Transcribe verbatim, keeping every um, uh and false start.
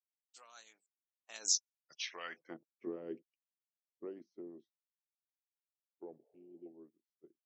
drive has attracted drag racers from all over the state.